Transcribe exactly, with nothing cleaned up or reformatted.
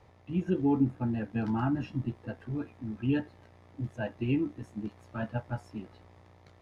Diese wurden von der birmanischen Diktatur ignoriert, und seitdem ist nichts weiter passiert.